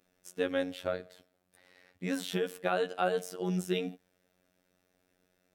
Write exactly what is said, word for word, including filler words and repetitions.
der Menschheit. Dieses Schiff galt als unsinkbar